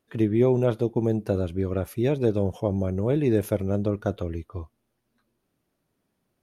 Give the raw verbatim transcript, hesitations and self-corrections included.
Escribió unas documentadas biografías de don Juan Manuel y de Fernando el Católico.